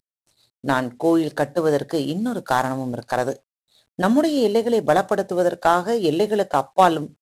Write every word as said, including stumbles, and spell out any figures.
நான் கோயில் கட்டுவதற்கு இன்னொரு காரணமும் இருக்கிறது. நம்முடைய எல்லைகளை பலப்படுத்துவதற்காக எல்லைகளுக்கு அப்பாலும்